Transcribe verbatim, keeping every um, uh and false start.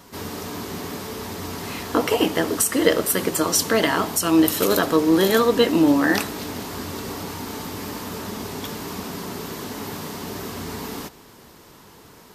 Okay, that looks good. It looks like it's all spread out, so I'm going to fill it up a little bit more.